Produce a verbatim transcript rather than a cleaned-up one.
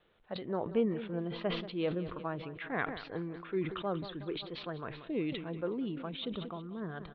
Had it not been for the necessity of improvising traps, and crude clubs with which to slay my food, I believe I should have gone mad.